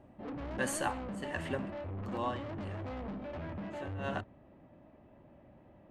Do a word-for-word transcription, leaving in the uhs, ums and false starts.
بس احسن الافلام ضايع يعني. ف